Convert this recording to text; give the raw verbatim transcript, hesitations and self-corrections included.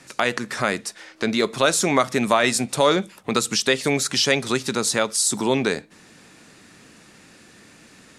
Eitelkeit, denn die Erpressung macht den Weisen toll und das Bestechungsgeschenk richtet das Herz zugrunde.